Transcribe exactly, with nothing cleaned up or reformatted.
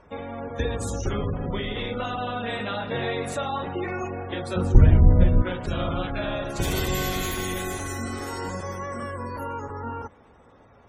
This truth we learn in our days of youth gives us strength in fraternity.